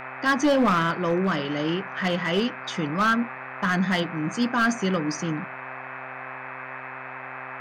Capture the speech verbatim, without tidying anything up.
家姐話老圍里係喺荃灣，但係唔知巴士路線。